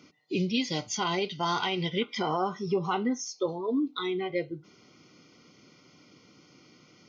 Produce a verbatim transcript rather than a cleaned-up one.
In dieser Zeit war ein Ritter, Johannes Storm, einer der Begründer